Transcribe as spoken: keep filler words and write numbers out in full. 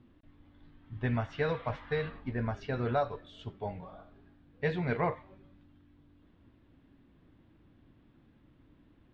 Demasiado pastel y demasiado helado, supongo. Es un error.